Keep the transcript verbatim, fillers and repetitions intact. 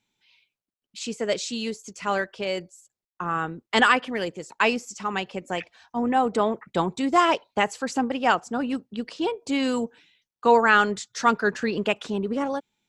she said that she used to tell her kids, um, and I can relate this. I used to tell my kids like, oh no, don't, don't do that. That's for somebody else. No, you, you can't do, go around trunk or treat and get candy. We got to let